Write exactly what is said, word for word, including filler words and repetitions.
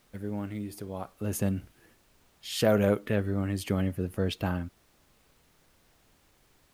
everyone who used to watch, listen. Shout out to everyone who's joining for the first time.